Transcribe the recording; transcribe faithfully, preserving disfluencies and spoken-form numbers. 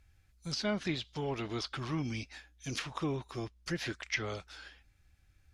The southeast border with Kurume in Fukuoka Prefecture.